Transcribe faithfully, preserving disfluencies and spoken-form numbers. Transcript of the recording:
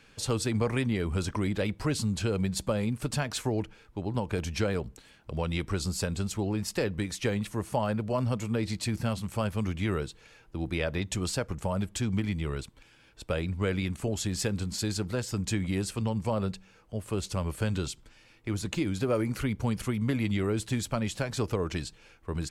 Jose Mourinho has agreed a prison term in Spain for tax fraud but will not go to jail. A one-year prison sentence will instead be exchanged for a fine of one hundred eighty-two thousand five hundred euros that will be added to a separate fine of two million euros. Spain rarely enforces sentences of less than two years for non-violent or first-time offenders. He was accused of owing three point three million euros to Spanish tax authorities from his